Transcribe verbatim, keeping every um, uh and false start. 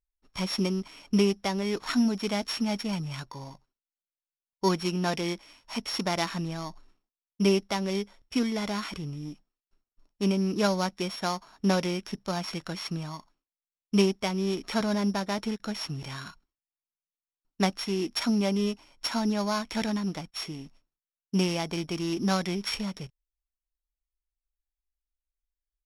다시는 네 땅을 황무지라 칭하지 아니하고 오직 너를 헵시바라 하며 네 땅을 뷸라라 하리니 이는 여호와께서 너를 기뻐하실 것이며 네 땅이 결혼한 바가 될 것이니라. 마치 청년이 처녀와 결혼함같이 네 아들들이 너를 취하겠다.